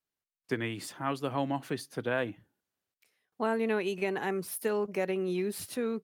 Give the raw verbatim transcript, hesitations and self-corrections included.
Denise, how's the home office today? Well, you know, Egan, I'm still getting used to